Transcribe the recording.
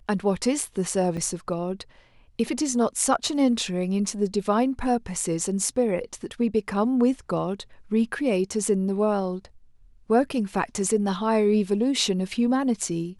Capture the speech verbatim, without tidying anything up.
And what is the service of God, if it is not such an entering into the divine purposes and spirit that we become with God recreators in the world, working factors in the higher evolution of humanity?